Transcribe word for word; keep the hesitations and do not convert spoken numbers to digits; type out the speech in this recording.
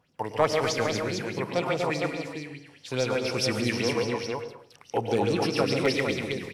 Ο Μπελούτσι το